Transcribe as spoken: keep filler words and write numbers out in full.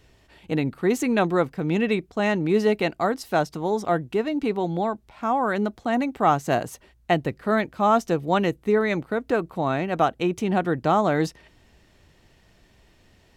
An increasing number of community-planned music and arts festivals are giving people more power in the planning process. At the current cost of one Ethereum crypto coin, about eighteen hundred dollars,